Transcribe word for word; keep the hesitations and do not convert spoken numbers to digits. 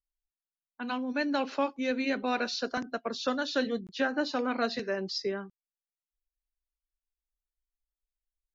En el moment del foc hi havia vora setanta persones allotjades a la residència.